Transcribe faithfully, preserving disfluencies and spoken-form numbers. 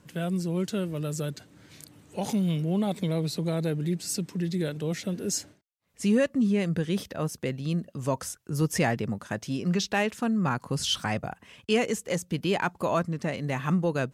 werden sollte, weil er seit Wochen, Monaten, glaube ich, sogar der beliebteste Politiker in Deutschland ist. Sie hörten hier im Bericht aus Berlin Vox Sozialdemokratie in Gestalt von Markus Schreiber. Er ist S P D-Abgeordneter in der Hamburger